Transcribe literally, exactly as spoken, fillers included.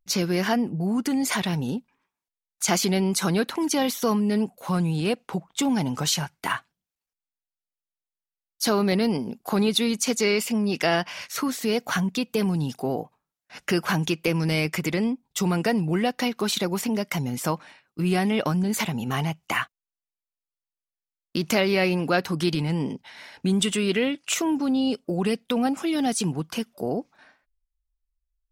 제외한 모든 사람이 자신은 전혀 통제할 수 없는 권위에 복종하는 것이었다. 처음에는 권위주의 체제의 승리가 소수의 광기 때문이고 그 광기 때문에 그들은 조만간 몰락할 것이라고 생각하면서 위안을 얻는 사람이 많았다. 이탈리아인과 독일인은 민주주의를 충분히 오랫동안 훈련하지 못했고